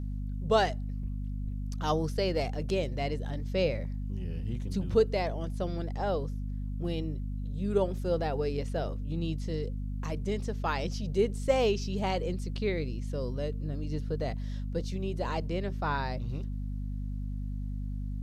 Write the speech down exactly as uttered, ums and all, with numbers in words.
But I will say that, again, that is unfair. Yeah, he can to put that on someone else when you don't feel that way yourself. You need to identify, and she did say she had insecurity, so let let me just put that. But you need to identify mm-hmm.